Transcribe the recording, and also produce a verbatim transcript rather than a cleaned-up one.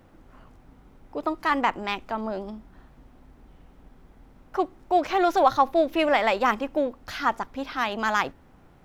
กูต้องการแบบแม็กกับมึงกูกูแค่รู้สึกว่าเขาฟูลฟิลหลายๆอย่างที่กูขาดจากพี่ไทยมาหลาย